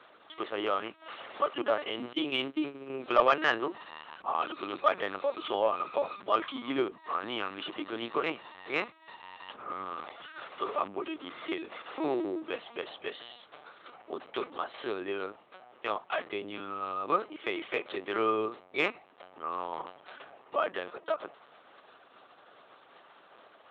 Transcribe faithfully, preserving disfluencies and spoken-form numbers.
tu saya ni. Sebab tu dah ending-ending perlawanan tu. Ha, dia kena badan nampak besar, nampak bulky gila. Ha, ni yang Malaysia Tiger ni ikut ni. Okay? Ha, tu rambut dia detail. Oh, best, best, best. Otot muscle dia. Tengok adanya apa? Efek-efek cedera. Okay? Ha, badan ketak-ketak.